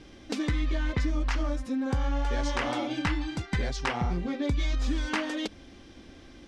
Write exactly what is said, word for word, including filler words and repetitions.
Then you got your choice tonight. That's right. That's right. And when they get you ready.